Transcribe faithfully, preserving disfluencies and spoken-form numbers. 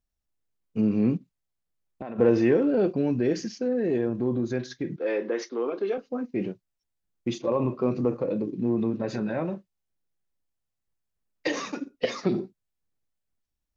Uhum. Ah, no Brasil, com um desses, você andou duzentos, qui- é, dez quilômetros já foi, filho. Pistola no canto da, ca- do, no, no- na janela.